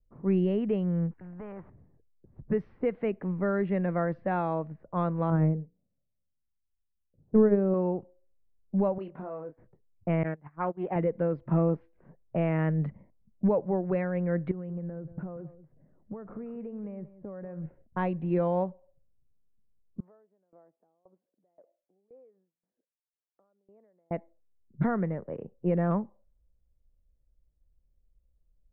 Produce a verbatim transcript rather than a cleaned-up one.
creating this specific version of ourselves online through what we post and how we edit those posts and what we're wearing or doing in those posts. We're creating this sort of ideal version of ourselves that lives on the internet permanently, you know?